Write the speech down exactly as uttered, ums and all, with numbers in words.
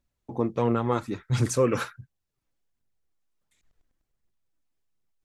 Con toda una mafia, él solo.